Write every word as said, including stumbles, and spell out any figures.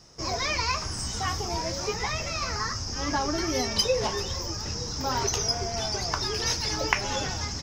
അവിടെ